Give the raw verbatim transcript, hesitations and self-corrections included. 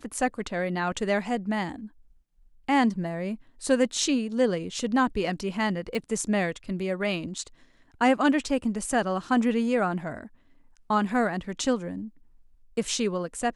the secretary now to their head man. And Mary, so that she, Lily, should not be empty-handed if this marriage can be arranged, I have undertaken to settle a hundred a year on her, on her and her children, if she will accept